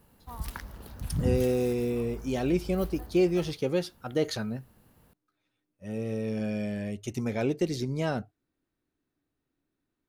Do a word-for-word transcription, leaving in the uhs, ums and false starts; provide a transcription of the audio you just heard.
Ε, η αλήθεια είναι ότι και οι δύο συσκευές αντέξανε ε, και τη μεγαλύτερη ζημιά